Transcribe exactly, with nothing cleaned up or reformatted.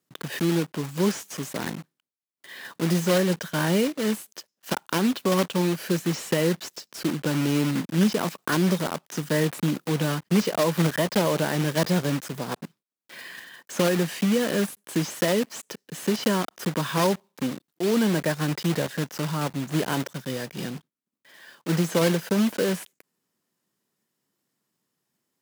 Gefühle bewusst zu sein. Und die Säule drei ist, Verantwortung für sich selbst zu übernehmen, nicht auf andere abzuwälzen oder nicht auf einen Retter oder eine Retterin zu warten. Säule vier ist, sich selbst sicher zu behaupten, ohne eine Garantie dafür zu haben, wie andere reagieren. Und die Säule fünf ist,